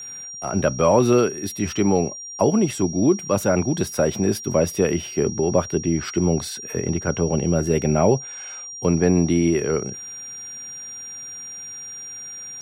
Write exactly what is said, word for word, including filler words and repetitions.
An der Börse ist die Stimmung auch nicht so gut, was ja ein gutes Zeichen ist. Du weißt ja, ich beobachte die Stimmungsindikatoren immer sehr genau. Und wenn die